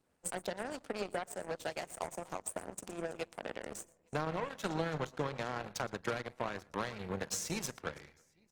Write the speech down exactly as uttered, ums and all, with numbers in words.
are generally pretty aggressive, which I guess also helps them to be really good predators. Now, in order to learn what's going on inside the dragonfly's brain when it sees a prey,